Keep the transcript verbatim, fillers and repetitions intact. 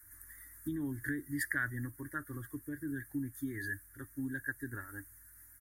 Inoltre, gli scavi hanno portato alla scoperta di alcune chiese, tra cui la cattedrale.